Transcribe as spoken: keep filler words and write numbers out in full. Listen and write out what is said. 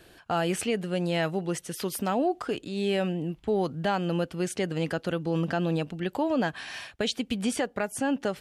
исследование в области соцнаук, и по данным этого исследования, которое было накануне опубликовано, почти пятьдесят процентов